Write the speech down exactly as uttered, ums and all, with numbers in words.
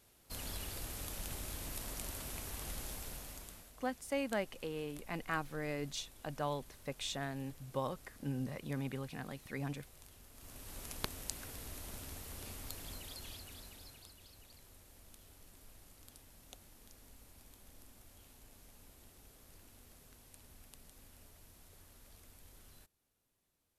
Let's say like a an average adult fiction book that you're maybe looking at like three hundred.